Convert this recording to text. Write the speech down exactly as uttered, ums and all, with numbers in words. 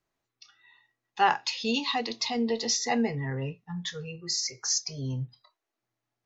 that he had attended a seminary until he was sixteen.